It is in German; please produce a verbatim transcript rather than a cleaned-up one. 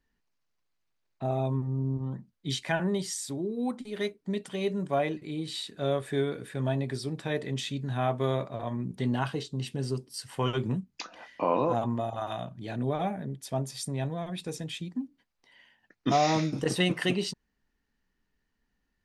Ähm, ich kann nicht so direkt mitreden, weil ich äh, für, für meine Gesundheit entschieden habe, ähm, den Nachrichten nicht mehr so zu folgen. Oh, Am äh, Januar, im zwanzigsten Januar habe ich das entschieden. Ähm, deswegen kriege ich